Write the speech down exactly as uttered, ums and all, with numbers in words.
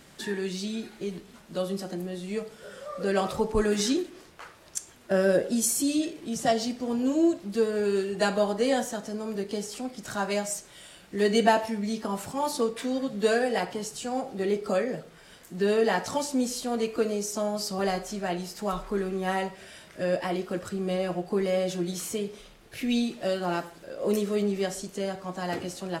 sociologie et dans une certaine mesure de l'anthropologie. Euh, ici, il s'agit pour nous de, d'aborder un certain nombre de questions qui traversent le débat public en France autour de la question de l'école, de la transmission des connaissances relatives à l'histoire coloniale euh, à l'école primaire, au collège, au lycée, puis euh, dans la, au niveau universitaire quant à la question de la